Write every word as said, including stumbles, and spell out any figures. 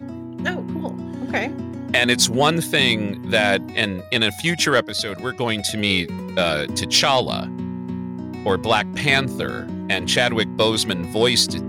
Oh, cool. Okay. And it's one thing that, and in a future episode, we're going to meet uh, T'Challa or Black Panther, and Chadwick Boseman voiced